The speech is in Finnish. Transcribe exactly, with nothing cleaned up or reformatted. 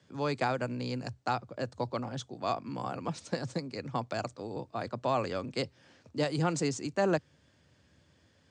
voi käydä niin, että, että kokonaiskuva maailmasta jotenkin hapertuu aika paljonkin. Ja ihan siis itselle